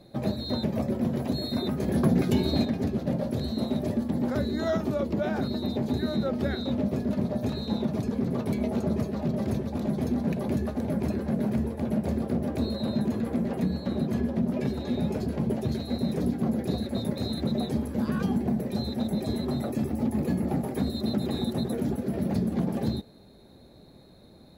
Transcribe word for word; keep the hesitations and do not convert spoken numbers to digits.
Because you're the best. You're the best.